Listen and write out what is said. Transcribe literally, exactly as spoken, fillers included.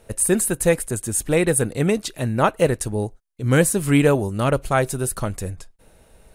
that since the text is displayed as an image and not editable, Immersive Reader will not apply to this content.